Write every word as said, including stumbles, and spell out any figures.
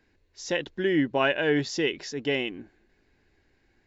Set blue by oh six again.